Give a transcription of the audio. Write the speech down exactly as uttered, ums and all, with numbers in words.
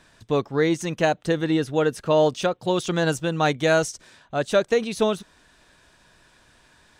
Book Raised in Captivity is what it's called. Chuck Klosterman has been my guest. Uh, Chuck, thank you so much.